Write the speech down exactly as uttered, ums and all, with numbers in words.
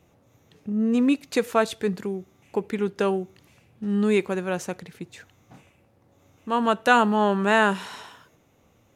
nimic ce faci pentru copilul tău nu e cu adevărat sacrificiu. Mama ta, mama mea,